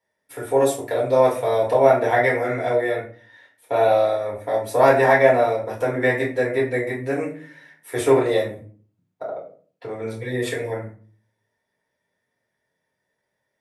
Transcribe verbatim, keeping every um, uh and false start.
في الفرص والكلام دوت، فطبعا دي حاجة مهمة أوي يعني. ف... فبصراحة دي حاجة أنا بهتم بيها جدا جدا جدا في شغلي يعني. تبقى بالنسبة لي شيء مهم.